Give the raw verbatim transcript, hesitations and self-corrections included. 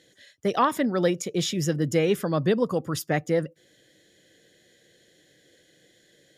They often relate to issues of the day from a biblical perspective